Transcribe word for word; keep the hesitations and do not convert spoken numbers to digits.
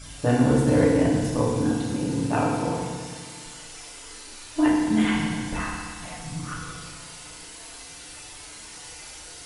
Then was there again spoken unto me without voice, What matter about them?